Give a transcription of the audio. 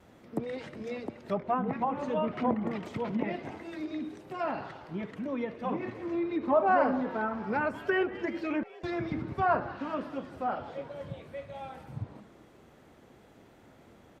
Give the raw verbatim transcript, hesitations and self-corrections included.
Nie, nie, to pan podszedł i kopnął człowieka. Nie pluj mi w twarz. Nie pluje to. Nie pluj mi w twarz. Pan. Następny, który pluje mi w twarz. Prosto w twarz.